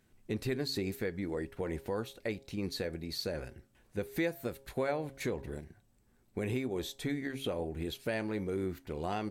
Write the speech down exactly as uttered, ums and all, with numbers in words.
In Tennessee, February twenty-first, eighteen seventy-seven. The fifth of twelve children. When he was two years old, his family moved to Lime